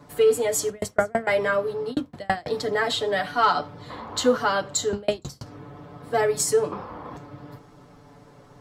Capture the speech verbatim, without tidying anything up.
facing a serious problem right now. We need the international hub to help to make very soon.